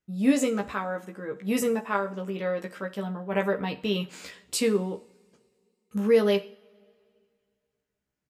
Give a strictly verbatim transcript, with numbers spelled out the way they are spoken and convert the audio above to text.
using the power of the group, using the power of the leader or the curriculum or whatever it might be to really